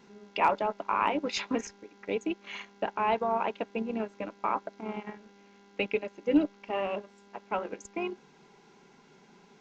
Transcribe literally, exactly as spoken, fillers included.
gouge out the eye, which was pretty crazy. The eyeball, I kept thinking it was going to pop, and thank goodness it didn't, because I probably would have screamed.